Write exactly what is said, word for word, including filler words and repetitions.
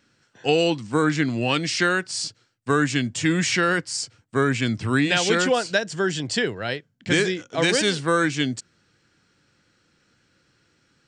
old version one shirts, version two shirts, version three. Now, shirts. Which one? That's version two, right? Because this, this is version. T-